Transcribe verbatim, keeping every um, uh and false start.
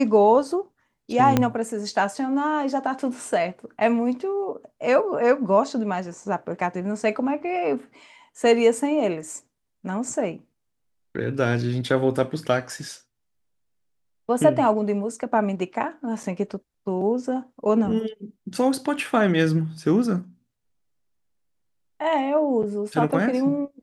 perigoso, e aí não Sim. precisa estacionar e já está tudo certo. É muito. Eu, eu gosto demais desses aplicativos, não sei como é que seria sem eles. Não sei. Verdade, a gente vai voltar para os táxis. Você tem Hum. algum de música para me indicar? Assim que tu, tu usa ou não? Hum, Só o Spotify mesmo. Você usa? É, eu uso, Você só não que eu queria conhece? um.